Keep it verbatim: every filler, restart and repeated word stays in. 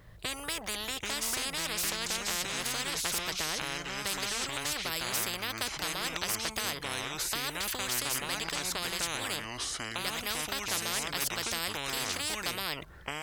इनमें दिल्ली का सेना रिसर्च रेफरल अस्पताल, बेंगलुरु में वायुसेना का कमान अस्पताल, armed forces medical college Pune, Lucknow का कमान अस्पताल, केंद्रीय कमान,